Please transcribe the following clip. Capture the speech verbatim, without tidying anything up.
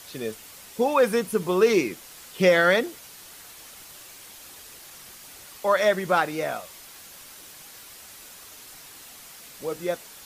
is, who is it to believe? Karen or everybody else? Well, if you have